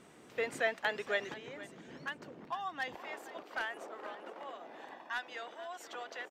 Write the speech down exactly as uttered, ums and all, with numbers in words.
Vincent and the Grenadines, and to all my Facebook fans around the world. I'm your host, Georgette.